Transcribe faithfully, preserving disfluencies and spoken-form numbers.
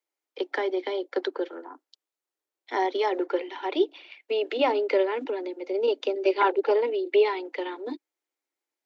එකයි දෙකයි එකතු කරලා හරි අඩු කරලා හරි V B අයින් කරගන්න පුළුවන්. දැන් මෙතනදී එකෙන් දෙක අඩු කරලා V B අයින් කරාම